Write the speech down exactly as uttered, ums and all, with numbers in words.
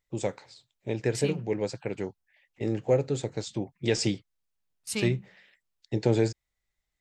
tú sacas. En el tercero Sí, vuelvo a sacar yo. En el cuarto sacas tú. Y así, ¿sí? sí. Entonces